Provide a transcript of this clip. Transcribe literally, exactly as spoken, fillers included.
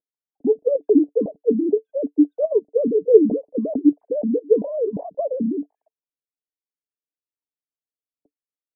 Mutta selittämättömyydessä etsisi auttaa meitä ymmärtämään itseämme ja maailmaa paremmin.